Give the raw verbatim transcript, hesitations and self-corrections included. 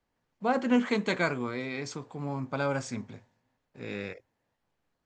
Va a tener gente a cargo, eh, eso es como en palabras simples. Eh,